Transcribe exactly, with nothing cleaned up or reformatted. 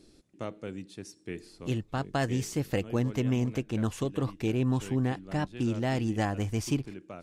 El Papa dice frecuentemente que nosotros queremos una capilaridad, es decir,